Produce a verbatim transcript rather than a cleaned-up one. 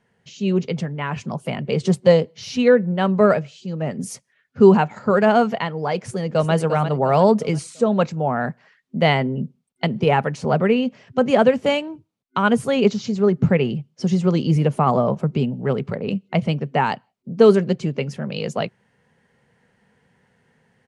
huge international fan base. Just the sheer number of humans who have heard of and like Selena Gomez Selena around Gomez, the world Gomez, is so much more than the average celebrity. But the other thing, honestly, it's just she's really pretty. So she's really easy to follow for being really pretty. I think that that those are the two things for me is like